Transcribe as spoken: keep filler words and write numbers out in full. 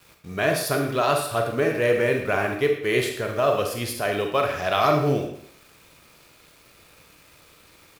میں سن گلاس ہٹ میں Ray-Ban brand کے پیش کردہ وسیع اسٹائلوں پر حیران ہوں۔